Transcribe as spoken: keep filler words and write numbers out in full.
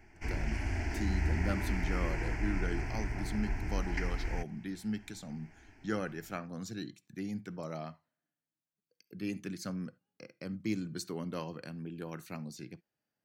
tiden, vem som gör det, hur det är, alltid så mycket vad det görs om. Det är så mycket som gör det framgångsrikt. Det är inte bara, det är inte liksom en bild bestående av en miljard framgångsrika.